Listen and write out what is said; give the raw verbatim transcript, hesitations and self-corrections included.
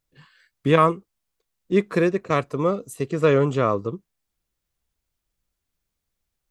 Bir an ilk kredi kartımı sekiz ay önce aldım.